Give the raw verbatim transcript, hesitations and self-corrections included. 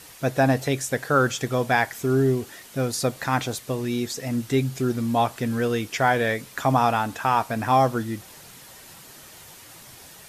but then it takes the courage to go back through those subconscious beliefs and dig through the muck and really try to come out on top. And however you